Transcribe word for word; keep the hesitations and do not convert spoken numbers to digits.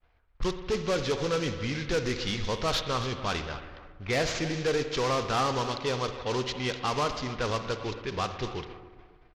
প্রত্যেকবার যখন আমি বিলটা দেখি হতাশ না হয়ে পারি না। গ্যাস সিলিন্ডারের চড়া দাম আমাকে আমার খরচ নিয়ে আবার চিন্তা ভাবনা করতে বাধ্য করে।